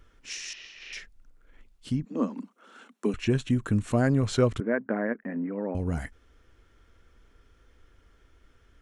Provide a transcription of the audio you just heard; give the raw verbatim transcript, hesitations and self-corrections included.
Shh. Keep mum. But just you confine yourself to that diet and you're all right.